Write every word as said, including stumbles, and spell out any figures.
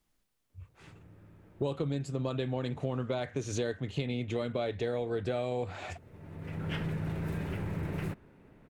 Welcome into the Monday Morning Cornerback. This is Eric McKinney, joined by Daryl Rideau.